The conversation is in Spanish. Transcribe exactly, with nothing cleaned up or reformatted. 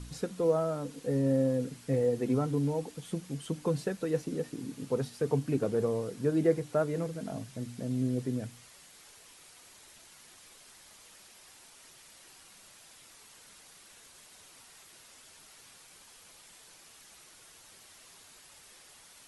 concepto va eh, eh, derivando un nuevo sub- subconcepto y así y así, y por eso se complica, pero yo diría que está bien ordenado, en, en mi opinión.